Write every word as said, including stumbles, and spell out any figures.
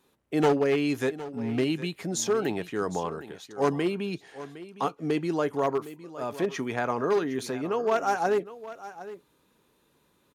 in a way that a way may that be concerning may if you're a monarchist, you're or, a maybe, or maybe, uh, maybe like Robert maybe like uh, Fincher we had on earlier. You say, you know what, I, I think, you know what, I, I think.